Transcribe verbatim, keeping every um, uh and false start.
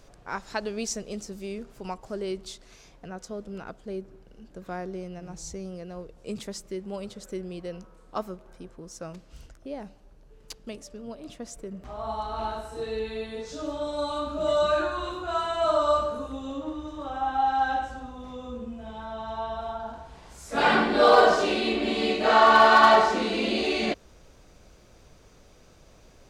I've had a recent interview for my college, and I told them that I played the violin and I sing, and they were interested, more interested in me than other people. So, yeah, makes me more interesting.